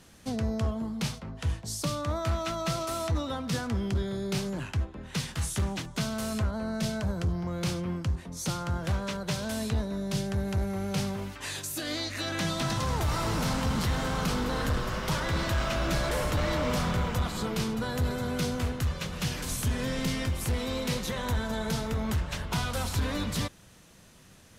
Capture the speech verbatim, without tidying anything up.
Soğuğam candı soktanamın sağadayım sıkırılan canlı ayranır benim başımda süyüp seni canım adasıp